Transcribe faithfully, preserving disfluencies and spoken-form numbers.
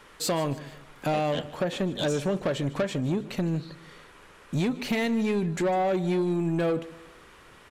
song. Uh, question. Uh, there's one question. Question. You can, you can you draw you note